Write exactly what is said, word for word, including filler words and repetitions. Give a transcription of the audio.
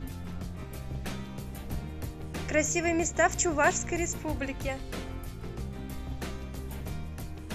Красивые места в Чувашской Республике.